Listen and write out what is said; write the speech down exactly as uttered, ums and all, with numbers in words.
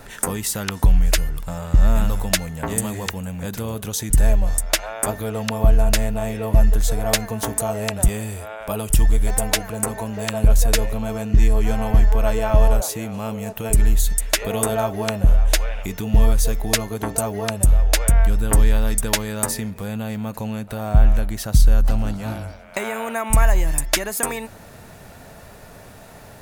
Hoy salgo con mi rolo, ah, ando con moña, yeah. No me voy a poner muy esto es otro sistema, pa' que lo mueva la nena y los gantes se graben con su cadena, yeah. Pa' los chuques que están cumpliendo condena, gracias a Dios que me bendijo, yo no voy por allá ahora sí, mami, esto es glisse, pero de la buena. Y tú mueves ese culo que tú estás buena. Yo te voy a dar y te voy a dar sin pena, y más con esta alta quizás sea hasta mañana. Ella es una mala y ahora quiere ser mi...